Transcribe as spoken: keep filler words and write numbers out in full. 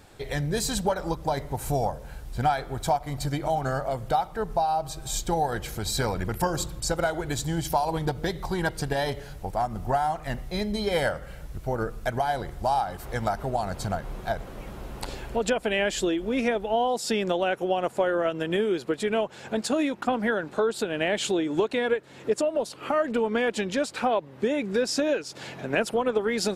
And this is what it looked like before. Tonight, we're talking to the owner of Doctor Bob's Storage Facility. But first, seven Eyewitness News following the big cleanup today, both on the ground and in the air. Reporter Ed Riley, live in Lackawanna tonight. Ed. Well, Jeff and Ashley, we have all seen the Lackawanna fire on the news, but you know, until you come here in person and actually look at it, it's almost hard to imagine just how big this is. And that's one of the reasons